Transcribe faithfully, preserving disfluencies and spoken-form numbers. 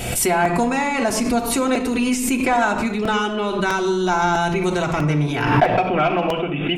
Com'è la situazione turistica a più di un anno dall'arrivo della pandemia? È stato un anno molto difficile